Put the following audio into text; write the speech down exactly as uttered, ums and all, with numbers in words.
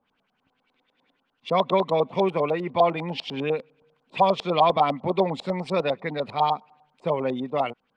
小狗狗偷走了一包零食，超市老板不动声色地跟着他走了一段。